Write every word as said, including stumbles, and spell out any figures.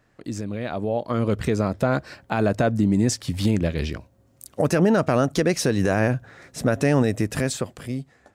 Ils aimeraient avoir un représentant à la table des ministres qui vient de la région. On termine en parlant de Québec solidaire. Ce matin, on a été très surpris